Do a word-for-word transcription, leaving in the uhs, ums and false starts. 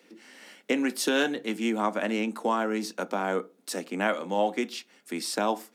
In return, if you have any inquiries about taking out a mortgage for yourself,